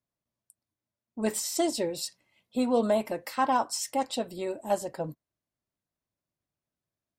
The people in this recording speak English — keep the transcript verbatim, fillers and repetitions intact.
With scissors, he will make a cut-out sketch of you as a composer.